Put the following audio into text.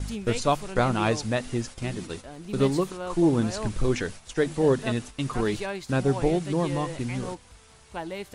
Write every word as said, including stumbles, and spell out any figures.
Her soft brown eyes met his candidly, with a look cool in its composure, straightforward in its inquiry, neither bold nor mock demure.